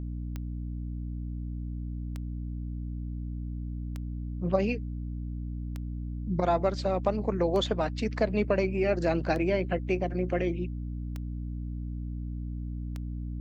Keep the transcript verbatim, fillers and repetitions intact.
वही, बराबर से अपन को लोगों से बातचीत करनी पड़ेगी यार, जानकारियां इकट्ठी करनी पड़ेगी।